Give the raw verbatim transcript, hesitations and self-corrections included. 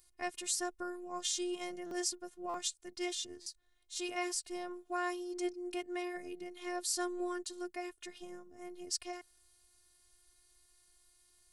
After supper, while she and Elizabeth washed the dishes, she asked him why he didn't get married and have someone to look after him and his cat.